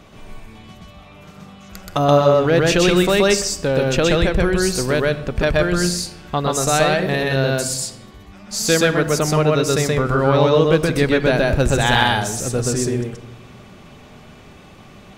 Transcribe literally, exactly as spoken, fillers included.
Uh, red, red chili, chili flakes, flakes, the, the chili, chili peppers, peppers, the red, red the peppers on the, on the side, and uh, simmered with somewhat, somewhat of the same burger oil a little bit to give it that pizzazz of the seasoning.